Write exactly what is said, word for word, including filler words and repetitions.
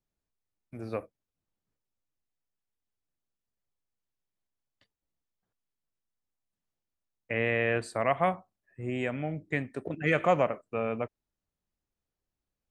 بالظبط. إيه، صراحة هي ممكن تكون هي قدر ده. ده